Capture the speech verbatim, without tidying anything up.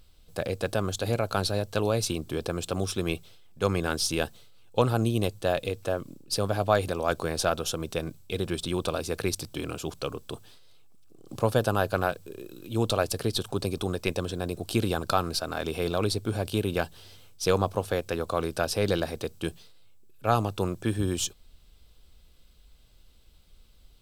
että, että tämmöistä herrakansa-ajattelua esiintyy, tämmöistä muslimidominanssia. Onhan niin, että, että se on vähän vaihdellut aikojen saatossa, miten erityisesti juutalaisia kristittyihin on suhtauduttu. Profeetan aikana juutalaiset ja kristityt kuitenkin tunnettiin tämmöisenä niin kuin kirjan kansana, eli heillä oli se pyhä kirja, se oma profeetta, joka oli taas heille lähetetty. Raamatun pyhyys